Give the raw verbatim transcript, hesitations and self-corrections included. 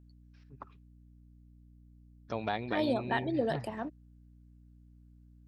Còn bạn Hay bạn nhỉ, bạn biết nhiều loại cám.